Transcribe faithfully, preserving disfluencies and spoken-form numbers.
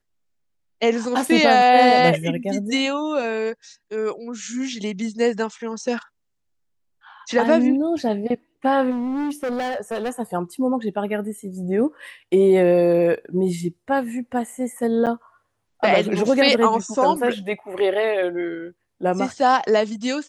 Elles ont Ah, c'est fait pas vrai. Bah, euh, je vais une regarder. vidéo, euh, euh, on juge les business d'influenceurs. Tu l'as Ah pas vu? non, j'avais pas vu celle-là. Celle-là, ça fait un petit moment que j'ai pas regardé ces vidéos. Et euh, mais j'ai pas vu passer celle-là. Ah Bah, bah, elles je, je l'ont fait regarderai du coup, comme ça, ensemble. je découvrirai euh, le, la C'est marque. ça, la vidéo